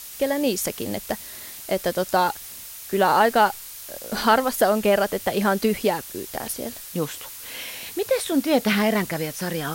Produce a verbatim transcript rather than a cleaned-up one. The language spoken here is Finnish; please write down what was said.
liikkeellä niissäkin, että, että tota, kyllä aika harvassa on kerrat, että ihan tyhjää pyytää siellä. Just. Miten sun tie tähän Eränkävijät-sarjaan